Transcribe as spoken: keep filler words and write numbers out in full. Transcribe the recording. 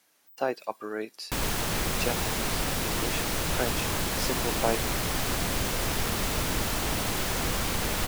The site operates in Japanese, English, French, and Simple Python.